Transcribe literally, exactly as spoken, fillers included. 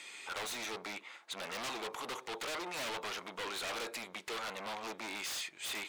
Hrozí, že by sme nemali v obchodoch potraviny, alebo že by boli zavretí v bytoch a nemohli by ísť si